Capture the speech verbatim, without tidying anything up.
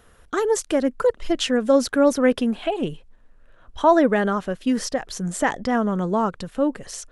I must get a good picture of those girls raking hay. Polly ran off a few steps and sat down on a log to focus.